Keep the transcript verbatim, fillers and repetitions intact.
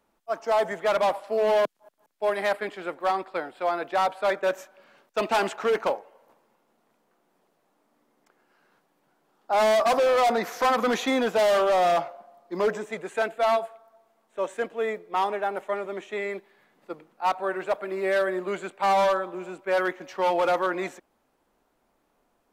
drive, you've got about four, four and a half inches of ground clearance. So on a job site, that's sometimes critical. Uh, other on the front of the machine is our uh, emergency descent valve. So simply mounted on the front of the machine. The operator's up in the air and he loses power, loses battery control, whatever, needs to